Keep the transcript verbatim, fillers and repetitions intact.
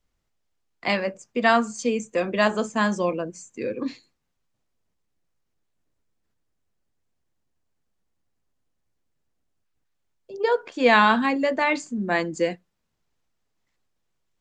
Evet, biraz şey istiyorum. Biraz da sen zorlan istiyorum. Yok ya, halledersin bence.